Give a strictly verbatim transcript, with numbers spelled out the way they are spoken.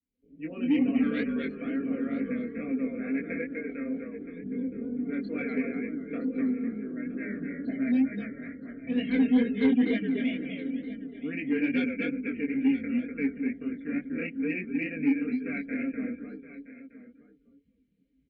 You want to be moderated by fire, but I have no panic at it, so that's why I stuck to right there. Really good. I just that's the getting decent. They they they they didn't need to stack that.